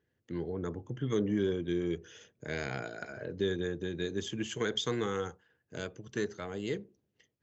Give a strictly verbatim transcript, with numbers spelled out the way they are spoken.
On a beaucoup plus vendu de, de, de, de, de, de solutions Epson pour télétravailler.